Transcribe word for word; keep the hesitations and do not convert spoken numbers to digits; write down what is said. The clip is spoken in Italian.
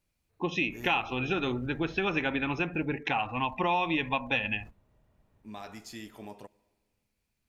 Così, caso, di solito queste cose capitano sempre per caso, no? Provi e va bene. Ma dici come ho trovato